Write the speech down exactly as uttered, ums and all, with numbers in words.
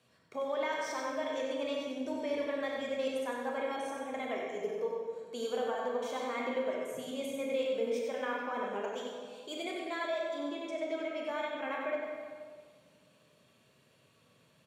ഭോല, ശങ്കർ എന്നിങ്ങനെ ഹിന്ദു പേരുകൾ നൽകിയതിനെ സംഘപരിവാർ സംഘടനകൾ എതിർത്തു. തീവ്ര വലതുപക്ഷ ഹാൻഡിലുകൾ സീരിയസിനെതിരെ ബഹിഷ്കരണാഹ്വാനം നടത്തി. ഇതിനു പിന്നാലെ ഇന്ത്യൻ ജനതയുടെ വികാരം വ്രണപ്പെടുത്തി